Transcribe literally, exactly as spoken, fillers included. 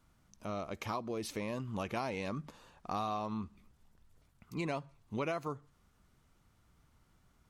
uh, a Cowboys fan like I am, um, you know, whatever.